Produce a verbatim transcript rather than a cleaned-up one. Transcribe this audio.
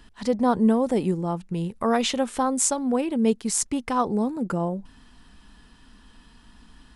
I did not know that you loved me, or I should have found some way to make you speak out long ago.